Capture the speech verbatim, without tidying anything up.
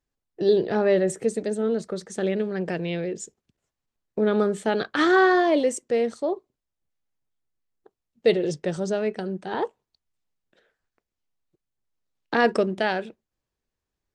L- A ver, es que estoy pensando en las cosas que salían en Blancanieves. Una manzana. ¡Ah! El espejo. ¿Pero el espejo sabe cantar? Ah, contar.